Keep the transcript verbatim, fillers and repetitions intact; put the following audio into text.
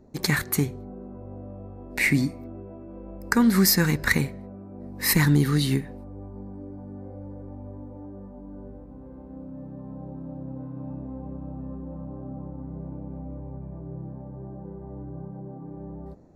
écartez. Puis, quand vous serez prêt, fermez vos yeux.